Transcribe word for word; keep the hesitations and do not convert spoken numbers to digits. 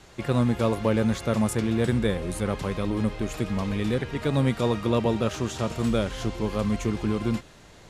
Экономикалык байланыштар маселелеринде өз ара пайдалуу өнөктөштүк мамилелер экономикалык глобалдашуу шартында ШКга мүчө өлкөлөрдүн